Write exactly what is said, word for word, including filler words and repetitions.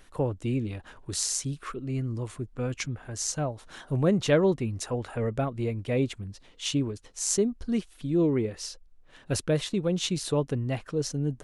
Cordelia was secretly in love with Bertram herself, and when Geraldine told her about the engagement, she was simply furious, especially when she saw the necklace and the